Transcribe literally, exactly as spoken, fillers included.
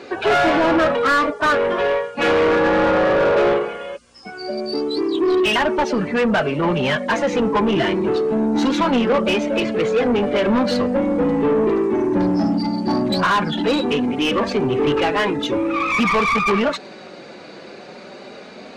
Salamat, Arpa. El arpa surgió en Babilonia hace cinco mil años. Su sonido es especialmente hermoso. Arpe en griego significa gancho, y por su curioso